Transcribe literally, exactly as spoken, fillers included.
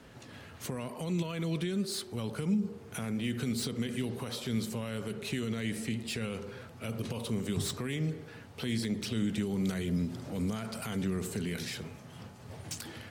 For our online audience, welcome, and you can submit your questions via the Q and A feature at the bottom of your screen. Please include your name on that and your affiliation.